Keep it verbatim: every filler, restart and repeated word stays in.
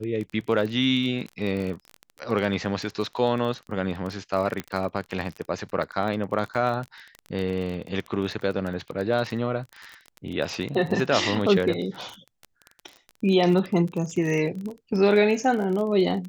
V I P por allí, eh, organicemos estos conos, organicemos esta barricada para que la gente pase por acá y no por acá, eh, el cruce peatonal es por allá, señora, y así. Ese trabajo es muy chévere. Ok. Guiando gente así de, pues organizando, ¿no? Vayan,